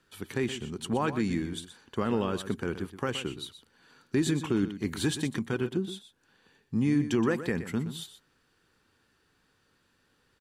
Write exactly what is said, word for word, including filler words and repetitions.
classification that's widely used to analyze competitive pressures. These include existing competitors, new direct entrants,